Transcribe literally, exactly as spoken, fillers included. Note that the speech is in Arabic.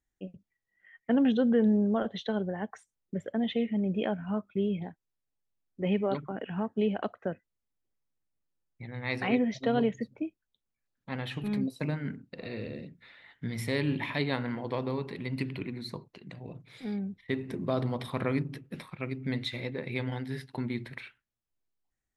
إيه. انا مش ضد ان المرأة تشتغل، بالعكس، بس انا شايفة ان دي ارهاق ليها. ده هيبقى بالظبط. أرق- ارهاق ليها اكتر. يعني انا عايز اقول لك عايزة حاجة تشتغل يا برضه. ستي. انا شفت امم. مثلا آه، مثال حي عن الموضوع دوت اللي انت بتقوليه بالظبط، اللي هو امم. ست بعد ما اتخرجت اتخرجت من شهادة، هي مهندسة كمبيوتر.